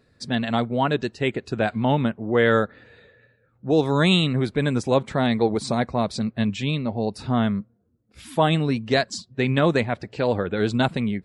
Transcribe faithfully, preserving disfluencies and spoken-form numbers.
X-Men, and I wanted to take it to that moment where Wolverine, who's been in this love triangle with Cyclops and, and Jean the whole time, finally gets, they know they have to kill her. There is nothing you